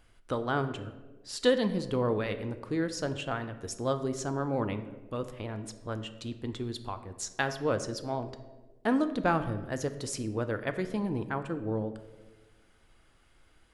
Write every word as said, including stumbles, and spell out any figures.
The lounger stood in his doorway in the clear sunshine of this lovely summer morning, both hands plunged deep into his pockets, as was his wont, and looked about him as if to see whether everything in the outer world